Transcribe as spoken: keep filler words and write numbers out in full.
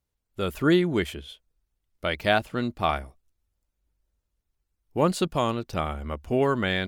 The Three Wishes by Catherine Pyle. Once upon a time a poor man